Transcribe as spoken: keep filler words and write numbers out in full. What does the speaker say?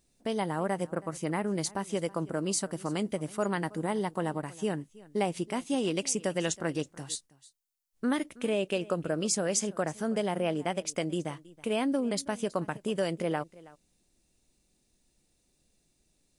a la hora de proporcionar un espacio de compromiso que fomente de forma natural la colaboración, la eficacia y el éxito de los proyectos. Mark cree que el compromiso es el corazón de la realidad extendida, creando un espacio compartido entre la